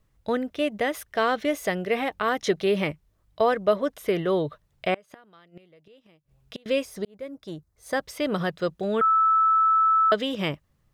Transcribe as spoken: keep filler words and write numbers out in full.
उनके दस काव्य संग्रह आ चुके हैं, और बहुत से लोग, ऐसा मानने लगे हैं, कि वे स्वीडन की, सबसे महत्वपूर्ण कवि हैं.